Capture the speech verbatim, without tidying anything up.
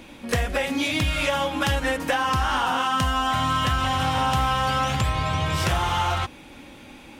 Тебе ні, а в мене так.